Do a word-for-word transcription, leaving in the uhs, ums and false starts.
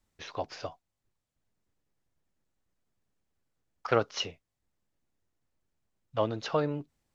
수가 없어. 그렇지. 너는 처음,